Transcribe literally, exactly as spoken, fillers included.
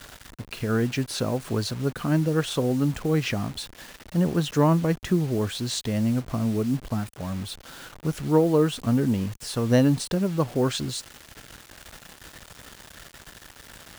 The carriage itself was of the kind that are sold in toy shops, and it was drawn by two horses standing upon wooden platforms, with rollers underneath, so that instead of the horses